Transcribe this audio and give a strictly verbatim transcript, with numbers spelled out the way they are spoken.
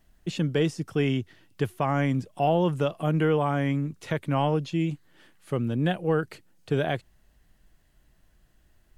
Basically defines all of the underlying technology from the network to the